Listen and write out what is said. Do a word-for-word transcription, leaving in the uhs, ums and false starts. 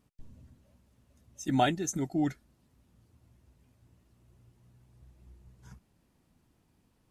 Sie meint es nur gut.